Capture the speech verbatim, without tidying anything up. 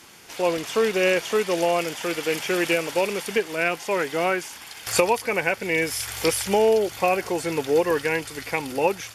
flowing through there, through the line and through the venturi down the bottom. It's a bit loud, sorry guys. So what's going to happen is the small particles in the water are going to become lodged